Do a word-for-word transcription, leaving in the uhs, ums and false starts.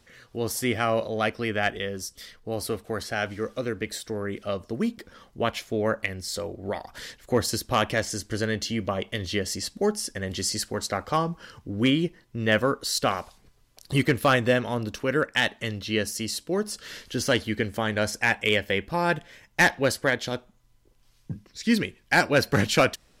We'll see how likely that is. We'll also, of course, have your other big story of the week, Watch for and So Raw. Of course, this podcast is presented to you by N G S C Sports and N G S C sports dot com. We never stop. You can find them on the Twitter at N G S C Sports, just like you can find us at A F A Pod, at Wes Bradshaw, excuse me, at Wes Bradshaw.